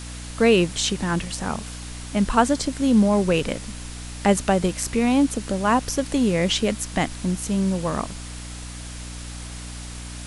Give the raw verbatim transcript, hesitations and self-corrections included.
Graved she found herself, and positively more weighted, as by the experience of the lapse of the years she had spent in seeing the world.